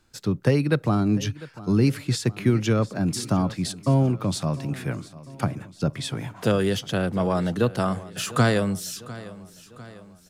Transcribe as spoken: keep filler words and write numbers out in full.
to take the plunge, leave his secure job and start his own consulting firm. Fajne, zapisuję. To jeszcze mała anegdota. Szukając